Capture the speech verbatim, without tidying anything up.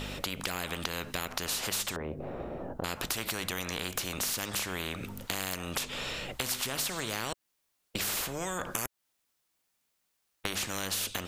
deep dive into Baptist history, uh, particularly during the eighteenth century, and it's just a reality for our nationalists and